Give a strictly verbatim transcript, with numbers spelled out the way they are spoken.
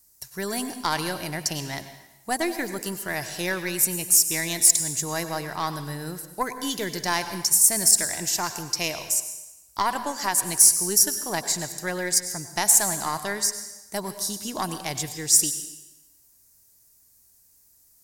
Thrilling audio entertainment. Whether you're looking for a hair-raising experience to enjoy while you're on the move, or eager to dive into sinister and shocking tales, Audible has an exclusive collection of thrillers from best-selling authors that will keep you on the edge of your seat.